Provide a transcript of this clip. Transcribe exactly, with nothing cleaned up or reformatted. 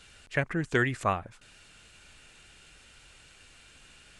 Chapter thirty-five.